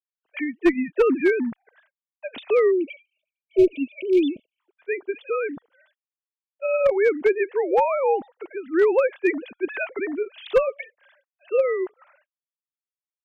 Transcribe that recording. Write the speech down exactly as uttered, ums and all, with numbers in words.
Hey, Ziggy, it's done him. Episode forty-three. I think this time. Uh, we haven't been here for a while because real life things have been happening that suck. So,